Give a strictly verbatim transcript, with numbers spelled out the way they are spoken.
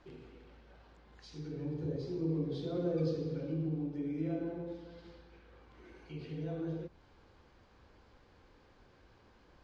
Siempre me gusta decirlo cuando se habla del centralismo montevideano, en general